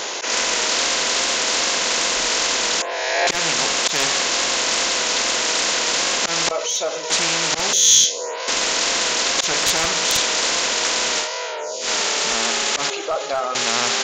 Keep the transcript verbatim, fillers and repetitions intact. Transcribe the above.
Getting up to around about seventeen volts. Six amps. No, I'll keep that down now.